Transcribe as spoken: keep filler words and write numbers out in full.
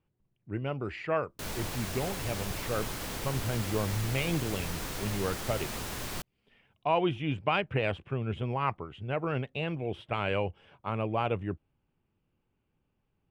Remember, sharp. If you don't have them sharp, sometimes you're mangling when you are cutting. Always use bypass pruners and loppers, never an anvil style on a lot of your